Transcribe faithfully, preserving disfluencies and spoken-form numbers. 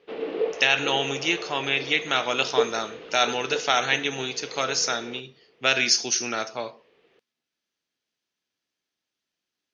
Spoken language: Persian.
در ناامیدی کامل یک مقاله خواندم در مورد فرهنگ محیط کار سمی و ریزخشونت‌ها.